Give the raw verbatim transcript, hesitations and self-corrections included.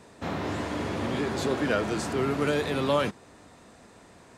Sort of, you know, there's, they're in a line.